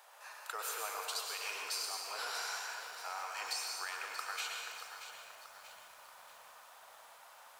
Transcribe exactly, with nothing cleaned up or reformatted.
Got a feeling I've just been hitting somewhere, um, hence the random crashing.